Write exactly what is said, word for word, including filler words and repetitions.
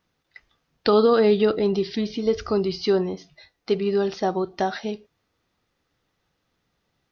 Todo ello en difíciles condiciones, debido al sabotaje.